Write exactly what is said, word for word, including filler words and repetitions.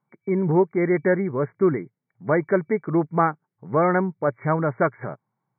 इन्भोकेरेटरी वस्तुले वैकल्पिक रूपमा वर्णम पछ्याउन सक्छ।